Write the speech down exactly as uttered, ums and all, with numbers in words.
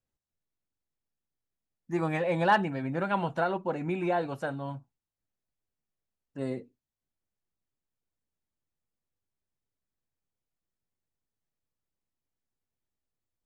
Digo, en el, en el anime, vinieron a mostrarlo por Emil y algo, o sea, no. eh,